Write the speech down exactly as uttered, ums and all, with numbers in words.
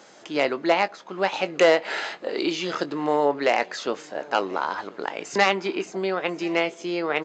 كيالو بالعكس كل واحد يجي يخدمو بالعكس. شوف طلع البلايص، انا عندي اسمي وعندي ناسي وعندي